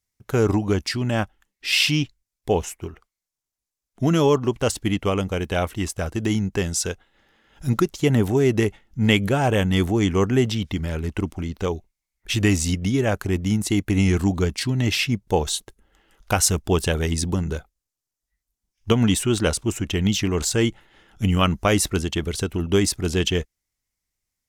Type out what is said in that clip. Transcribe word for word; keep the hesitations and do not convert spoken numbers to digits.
că rugăciunea și postul. Uneori lupta spirituală în care te afli este atât de intensă, încât e nevoie de negarea nevoilor legitime ale trupului tău și de zidirea credinței prin rugăciune și post, ca să poți avea izbândă. Domnul Iisus le-a spus ucenicilor săi, în Ioan paisprezece, versetul doisprezece,